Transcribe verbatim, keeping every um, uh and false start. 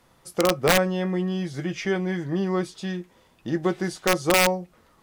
страдания мы не изречены в милости, ибо Ты сказал: